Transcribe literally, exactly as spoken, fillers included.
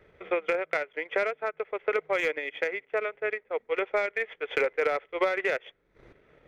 زادراه قزوین چرا از حد فاصله پایانه شهید کلانتری تا پل فردیس به صورت رفت و برگشت.